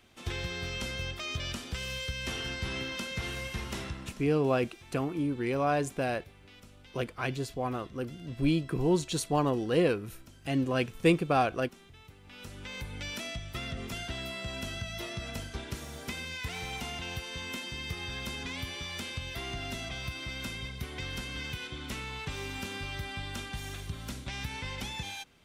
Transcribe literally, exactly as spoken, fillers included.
Feel like, don't you realize that, like, I just want to, like, we ghouls just want to live, and, like, think about, like,